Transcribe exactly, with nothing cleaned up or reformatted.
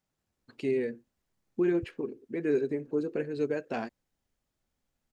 Porque, por eu, tipo, beleza, eu tenho coisa para resolver à tarde.